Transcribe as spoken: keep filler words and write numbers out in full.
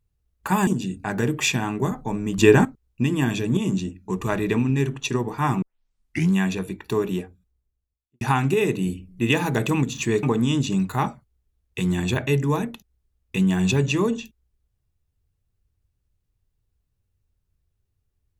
kandi agarikushangwa omu migyera n'enyanja nyingi otwariremu n'erikukira obuhango enyanja Victoria. Ihanga eri riri ahagati omu kicweka nyingi nka enyanja Edward, enyanja George,